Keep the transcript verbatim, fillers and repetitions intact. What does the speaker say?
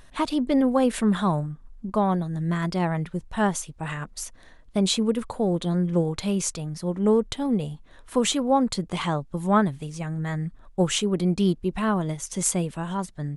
Had he been away from home, gone on the mad errand with Percy perhaps, then she would have called on Lord Hastings or Lord Tony, for she wanted the help of one of these young men, or she would indeed be powerless to save her husband.